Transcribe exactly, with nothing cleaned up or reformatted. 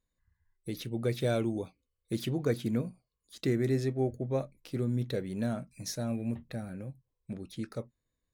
Ekibuga kya Arua. Ekibuga kino kiteeberezebwa okuba kilomita bina nsanvu mu ttaano mu bukiika